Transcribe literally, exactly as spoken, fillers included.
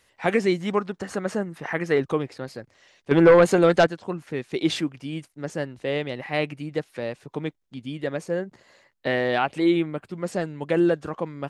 حاجه زي دي برضو بتحصل مثلا في حاجه زي الكوميكس مثلا. فاهم اللي هو مثلا لو انت هتدخل في في ايشو جديد مثلا، فاهم يعني حاجه جديده في في كوميك جديده مثلا، آه، هتلاقي مكتوب مثلا مجلد رقم